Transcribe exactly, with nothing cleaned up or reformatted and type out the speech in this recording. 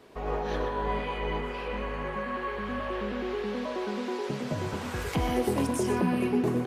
Every time